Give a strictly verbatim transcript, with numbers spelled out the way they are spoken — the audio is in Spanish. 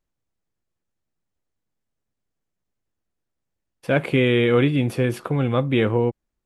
O sea que Origins es como el más viejo